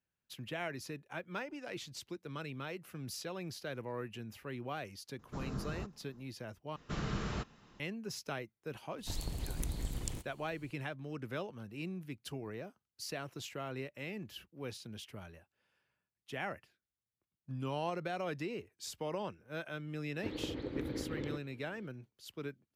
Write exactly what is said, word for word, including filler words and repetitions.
from Jared. He said uh, maybe they should split the money made from selling State of Origin three ways to Queensland, to New South Wales, and the state that hosts the game. That way we can have more development in Victoria, South Australia and Western Australia. Jared, not a bad idea. Spot on. A, a million each if it's three million a game, and split it